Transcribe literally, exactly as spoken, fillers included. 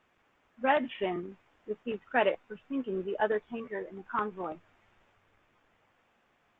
"Redfin" received credit for sinking the other tanker in the convoy.